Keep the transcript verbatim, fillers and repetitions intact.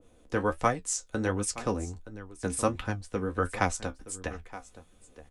There were fights and there was killing, and sometimes the river cast up its dead.